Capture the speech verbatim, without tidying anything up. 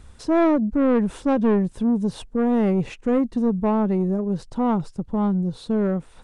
Sad bird fluttered through the spray straight to the body that was tossed upon the surf.